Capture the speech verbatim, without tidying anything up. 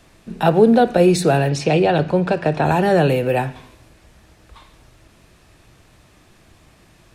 Abunda al País Valencià i a la conca catalana de l'Ebre.